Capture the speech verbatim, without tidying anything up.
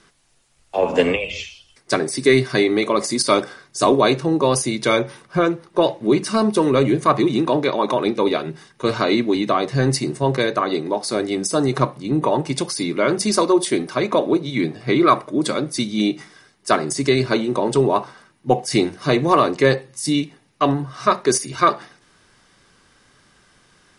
of the nation. 澤連斯基係美國歷史上首位通過視像向國會參眾兩院發表演講嘅外國領導人。佢喺會議大廳前方嘅大螢幕上現身，以及演講結束時兩次受到全體國會議員起立鼓掌致意。澤連斯基喺演講中話：目前係烏克蘭嘅至暗黑嘅時刻。